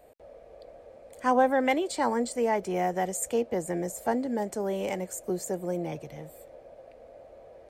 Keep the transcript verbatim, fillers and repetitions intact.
However, many challenge the idea that escapism is fundamentally and exclusively negative.